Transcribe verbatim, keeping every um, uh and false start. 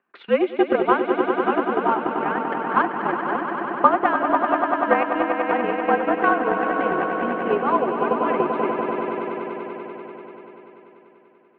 શ્રેષ્ઠ પ્રવાસ પર્વતારોહણને લગતી સેવાઓ પણ મળે છે.